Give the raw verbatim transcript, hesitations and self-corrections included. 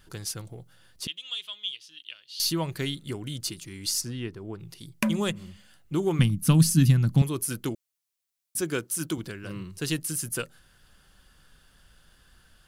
跟生活。其实另外一方面也是希望可以有力解决于失业的问题，因为如果每周四天的工作制度，这个制度的人、嗯、这些支持者